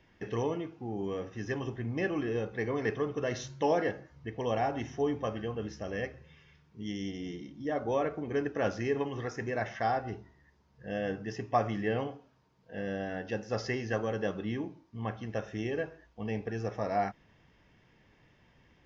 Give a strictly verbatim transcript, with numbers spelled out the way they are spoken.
eletrônico, fizemos o primeiro pregão eletrônico da história de Colorado e foi o pavilhão da Vista Alegre. E, e agora, com grande prazer, vamos receber a chave uh, desse pavilhão uh, dia dezesseis agora de abril, numa quinta-feira, onde a empresa fará